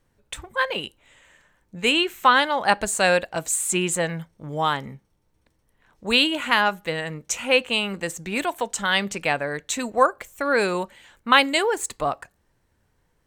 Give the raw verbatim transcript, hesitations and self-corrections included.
twenty. The final episode of season one. We have been taking this beautiful time together to work through my newest book.